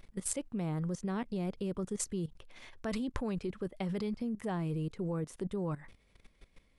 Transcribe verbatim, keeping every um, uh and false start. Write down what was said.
The sick man was not yet able to speak, but he pointed with evident anxiety towards the door.